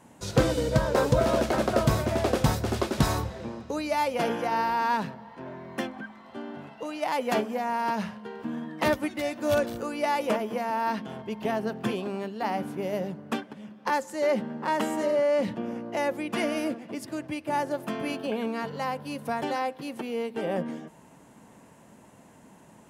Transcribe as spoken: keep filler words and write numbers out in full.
Ooh yeah yeah yeah. Ooh yeah yeah yeah. Every day good. Ooh yeah yeah yeah. Because of being alive, yeah. I say, I say, every day it's good because of being alive. If I like it, yeah.